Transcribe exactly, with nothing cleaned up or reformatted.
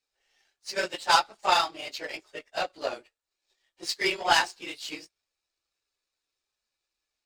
So go to the top of File Manager and click Upload. The screen will ask you to choose